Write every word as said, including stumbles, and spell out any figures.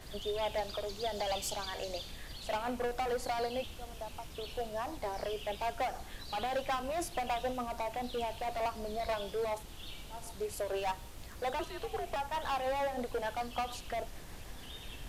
jiwa dan kerugian dalam serangan ini. Serangan brutal Israel ini juga mendapat dukungan dari Pentagon. Pada hari Kamis, Pentagon mengatakan pihaknya telah menyerang dua fasilitas di Suriah. Lokasi itu merupakan area yang digunakan Korps